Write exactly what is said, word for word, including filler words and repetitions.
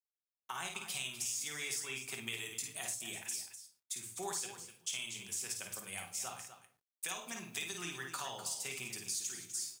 I became seriously committed to S D S, to forcibly changing the system from the outside. Feldman vividly recalls taking to the streets,